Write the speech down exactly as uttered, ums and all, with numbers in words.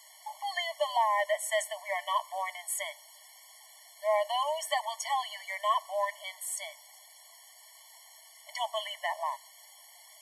who believe the lie that says that we are not born in sin. There are those that will tell you you're not born in sin. And don't believe that lie.